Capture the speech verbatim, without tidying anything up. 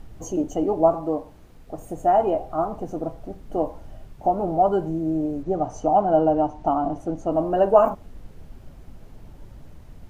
Sì, cioè io guardo queste serie anche e soprattutto come un modo di, di evasione dalla realtà, nel senso non me le guardo